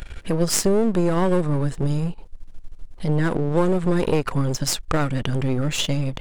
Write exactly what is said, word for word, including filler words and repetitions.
It will soon be all over with me, and not one of my acorns has sprouted under your shade.